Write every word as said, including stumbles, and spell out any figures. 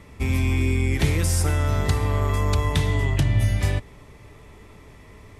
direção.